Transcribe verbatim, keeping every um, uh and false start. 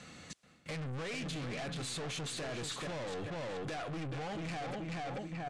and raging at the social status quo that we won't have, have, have